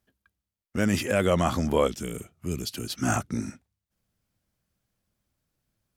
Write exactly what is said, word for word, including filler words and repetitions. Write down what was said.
Wenn ich Ärger machen wollte, würdest du es merken.